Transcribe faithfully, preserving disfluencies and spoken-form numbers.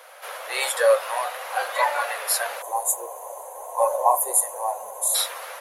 These are not uncommon in some classroom or office environments.